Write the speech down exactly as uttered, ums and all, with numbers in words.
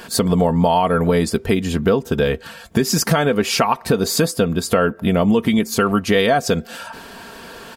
some of the more modern ways that pages are built today. This is kind of a shock to the system to start, you know, I'm looking at Server dot J S and